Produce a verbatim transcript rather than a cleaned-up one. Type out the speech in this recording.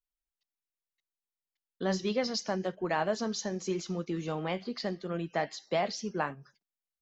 Les bigues estan decorades amb senzills motius geomètrics en tonalitats vers i blanc.